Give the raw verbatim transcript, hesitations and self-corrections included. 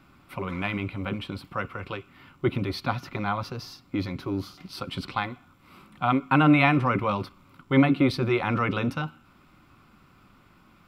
following naming conventions appropriately. We can do static analysis using tools such as Clang. Um, and in the Android world, we make use of the Android linter.